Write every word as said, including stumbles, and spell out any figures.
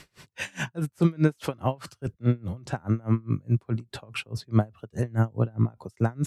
Also zumindest von Auftritten, unter anderem in Polit-Talkshows wie Maybrit Illner oder Markus Lanz.